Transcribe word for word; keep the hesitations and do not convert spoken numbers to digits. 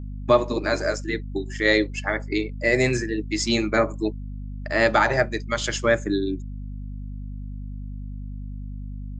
برضه نقزقز لب وشاي ومش عارف ايه، آه، ننزل البسين برضه. آه، بعدها بنتمشى شويه في